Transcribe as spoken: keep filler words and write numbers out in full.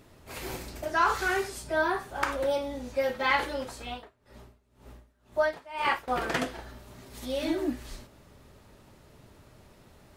There's all kinds of stuff um, in the bathroom sink. What's that one? You? Mm.